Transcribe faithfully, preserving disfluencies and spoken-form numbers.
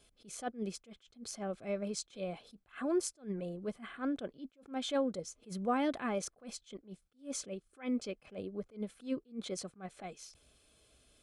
He suddenly stretched himself over his chair. He pounced on me with a hand on each of my shoulders. His wild eyes questioned me fiercely, frantically, within a few inches of my face.